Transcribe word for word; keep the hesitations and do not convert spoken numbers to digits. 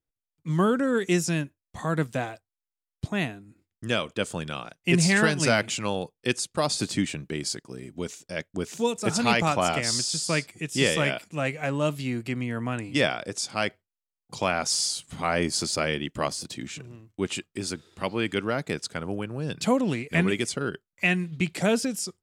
murder isn't part of that plan. No, definitely not. It's transactional. It's prostitution, basically. With with well, it's a it's honeypot scam. It's just like it's yeah, just like yeah. like I love you, give me your money. Yeah, it's high class, high society prostitution, mm-hmm. which is a, probably a good racket. It's kind of a win-win. Totally, nobody and, gets hurt. And because it's